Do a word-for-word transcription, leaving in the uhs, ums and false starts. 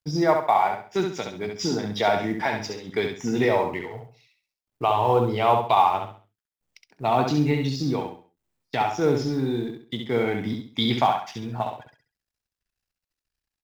就是要把这整个智能家居看成一个资料流，然后你要把，然后今天就是有假设是一个理理发厅好了，